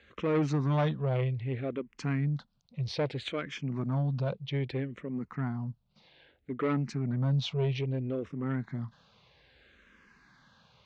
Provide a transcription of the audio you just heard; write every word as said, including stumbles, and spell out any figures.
clothes of the late reign he had obtained, in satisfaction of an old debt due to him from the Crown, the grant of an immense region in North America.